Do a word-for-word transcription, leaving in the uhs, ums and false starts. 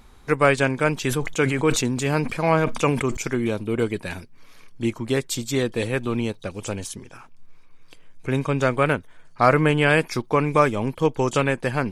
아제르바이잔 간 지속적이고 진지한 평화협정 도출을 위한 노력에 대한 미국의 지지에 대해 논의했다고 전했습니다. 블링컨 장관은 아르메니아의 주권과 영토 보전에 대한